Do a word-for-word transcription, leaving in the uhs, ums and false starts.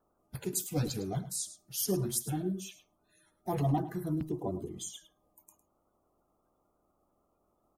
Aquests flagel·lats són estranys per la manca de mitocondris.